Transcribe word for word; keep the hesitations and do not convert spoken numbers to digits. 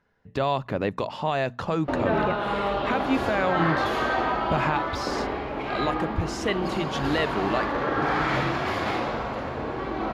darker, they've got higher cocoa. Have you found perhaps like a percentage level, like